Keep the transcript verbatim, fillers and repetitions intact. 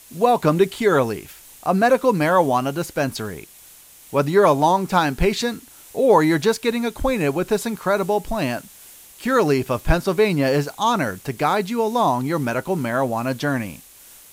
Welcome to Curaleaf, a medical marijuana dispensary. Whether you're a longtime patient or you're just getting acquainted with this incredible plant, Curaleaf of Pennsylvania is honored to guide you along your medical marijuana journey.